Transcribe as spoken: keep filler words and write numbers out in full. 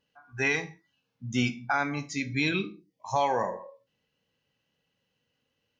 de The Amityville Horror.